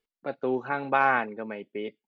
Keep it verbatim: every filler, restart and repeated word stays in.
ประตูข้างบ้านก็ไม่ปิด